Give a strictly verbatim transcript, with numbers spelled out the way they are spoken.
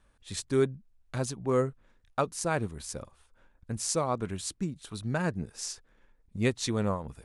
She stood, as it were, outside of herself, and saw that her speech was madness. Yet she went on with it.